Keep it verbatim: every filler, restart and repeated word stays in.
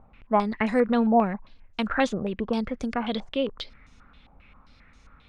Then I heard no more, and presently began to think I had escaped.